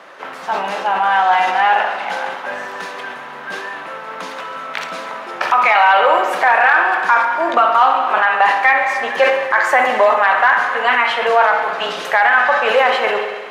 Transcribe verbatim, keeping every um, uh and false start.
Sambungin sama eyeliner. Oke, lalu sekarang aku bakal menambahkan sedikit aksen di bawah mata dengan eyeshadow warna putih. Sekarang aku pilih eyeshadow